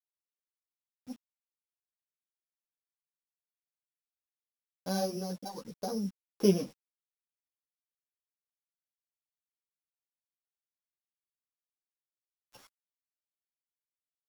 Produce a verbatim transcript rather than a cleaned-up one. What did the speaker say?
Ay, no, está, está, qué bien.